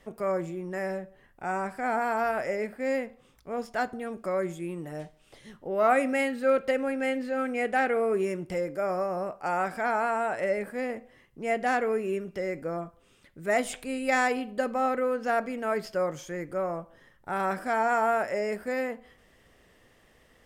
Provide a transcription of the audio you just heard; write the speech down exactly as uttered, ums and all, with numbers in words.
Kozinę, aha, echy, ostatnią kozinę. Oj mężu, ty mój mężu, nie daruj im tego, aha, echy, nie daruj im tego. Weź kija, idź do boru, zabij najstarszego, aha, echy,